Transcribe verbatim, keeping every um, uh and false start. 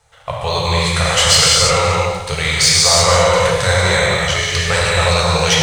a podobných crunches reperov, ktorí si zaujímajú také témy a že je to pre nich naozaj dôležité.